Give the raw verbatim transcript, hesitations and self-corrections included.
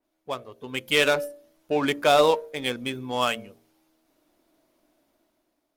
Cuando tú me quieras, publicado en el mismo año.